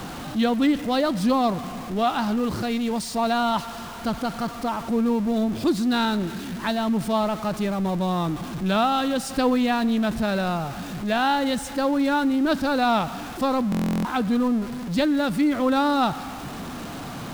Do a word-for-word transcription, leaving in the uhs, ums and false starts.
يضيق ويضجر، وأهل الخير والصلاح تتقطع قلوبهم حزنا على مفارقة رمضان. لا يستويان مثلا، لا يستويان مثلا، فرب عدل جل في علاه